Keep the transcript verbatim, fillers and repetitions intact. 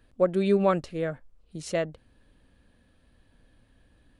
"What do you want here?" he said.